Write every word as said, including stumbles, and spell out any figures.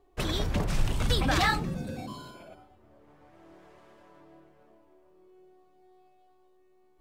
皮地板。